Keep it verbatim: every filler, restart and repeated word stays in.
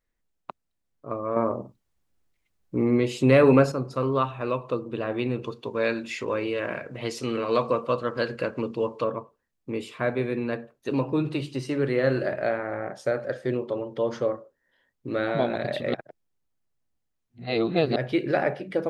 اه، مش ناوي مثلا تصلح علاقتك بلاعبين البرتغال شوية، بحيث إن العلاقة الفترة اللي فاتت كانت متوترة؟ مش حابب إنك ت- ما كنتش تسيب الريال آه، سنة ألفين وتمنتاشر؟ ما لا، ما كانتش نهائي وجهة. ما أكيد، لا أكيد.